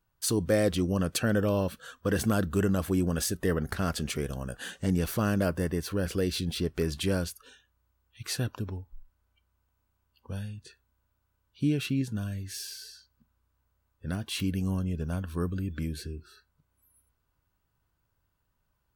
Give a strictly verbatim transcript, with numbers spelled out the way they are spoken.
so bad you want to turn it off, but it's not good enough where you want to sit there and concentrate on it. And you find out that this relationship is just acceptable, right? He or she's nice. They're not cheating on you. They're not verbally abusive.